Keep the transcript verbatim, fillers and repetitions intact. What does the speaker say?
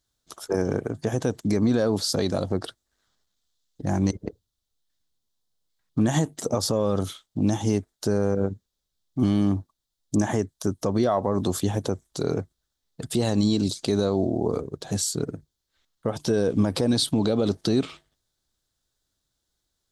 في في حتت جميلة أوي في الصعيد على فكرة. يعني من ناحية آثار، من ناحية آه، مم، من ناحية الطبيعة برضو في حتت آه، فيها نيل كده و- وتحس. رحت مكان اسمه جبل الطير.